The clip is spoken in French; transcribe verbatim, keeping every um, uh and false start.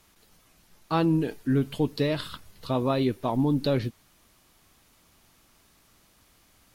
Anne Le Trotter travaille par montage.